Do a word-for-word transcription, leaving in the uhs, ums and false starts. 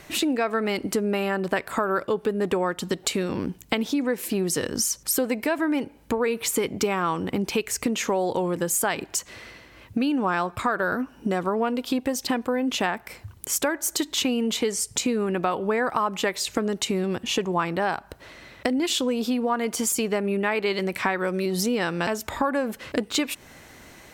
Egyptian government demand that Carter open the door to the tomb, and he refuses. So the government breaks it down and takes control over the site. Meanwhile, Carter, never one to keep his temper in check, starts to change his tune about where objects from the tomb should wind up. Initially, he wanted to see them united in the Cairo Museum as part of Egyptian